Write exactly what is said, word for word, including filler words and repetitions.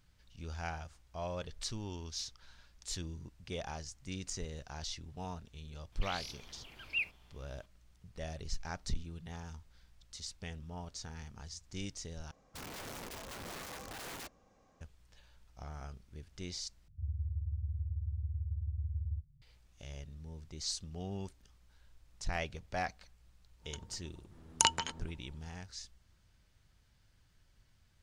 You have all the tools to get as detailed as you want in your project, but that is up to you now to spend more time as detailed um, with this and move this smooth tiger back into three D Max.